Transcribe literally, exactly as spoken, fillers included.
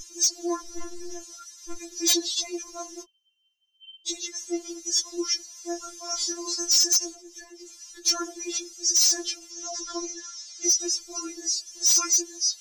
This morning, this is Jacob. Did you think this portion of the particles and system determination is essential in all coming? Is this holiness, decisiveness,